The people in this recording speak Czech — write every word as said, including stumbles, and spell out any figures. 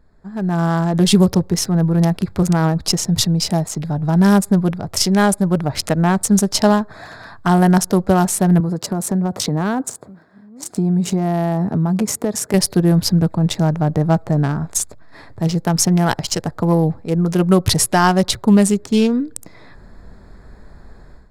na, do životopisu nebo do nějakých poznámek, protože jsem přemýšlela, jestli dva dvanáct nebo dva třináct nebo dva čtrnáct jsem začala, ale nastoupila jsem nebo začala jsem dva třináct s tím, že magisterské studium jsem dokončila dva devatenáct. Takže tam jsem měla ještě takovou jednu drobnou přestávečku mezi tím.